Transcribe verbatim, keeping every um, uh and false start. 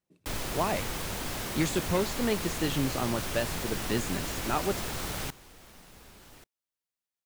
Why? You're supposed to make decisions on what's best for the business, not what's